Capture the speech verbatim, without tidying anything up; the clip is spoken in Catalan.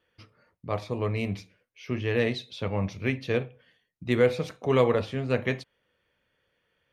barcelonins suggereix, segons Richter, diverses col·laboracions d'aquests